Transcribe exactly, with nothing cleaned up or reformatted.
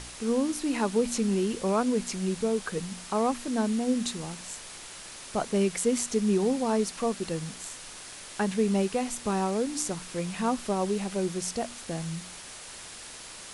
rules we have wittingly or unwittingly broken are often unknown to us, but they exist in the all-wise providence, and we may guess by our own suffering how far we have overstepped them.